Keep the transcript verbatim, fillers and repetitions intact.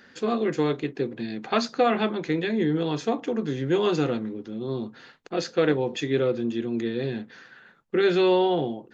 수학을 좋아했기 때문에 파스칼 하면 굉장히 유명한 수학적으로도 유명한 사람이거든. 파스칼의 법칙이라든지 이런 게. 그래서